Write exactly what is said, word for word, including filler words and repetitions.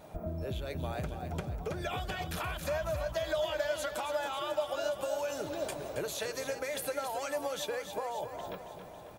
Det er så ikke mig. Du lukker en kraftedeme for det lort, ellers så kommer jeg op og rydder bålet. Eller sæt i det mindste noget ordentligt musik på.